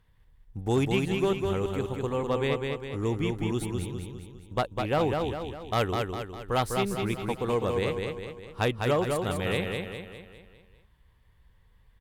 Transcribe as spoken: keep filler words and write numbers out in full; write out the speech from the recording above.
বৈদিক যুগত ভাৰতীয়সকলৰ বাবে ৰবি পুৰুষনি বা ইৰাৱতী আৰু প্ৰাচীন গ্ৰীকসকলৰ বাবে হাইড্ৰাউছ নামেৰে